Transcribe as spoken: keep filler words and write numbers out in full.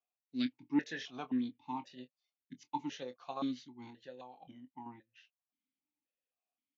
like the British Liberal Party, its official colors were yellow or orange.